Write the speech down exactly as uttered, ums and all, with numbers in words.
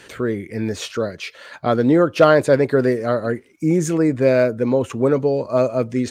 three in this stretch. Uh, the New York Giants, I think, are they are, are easily the the most winnable uh, of these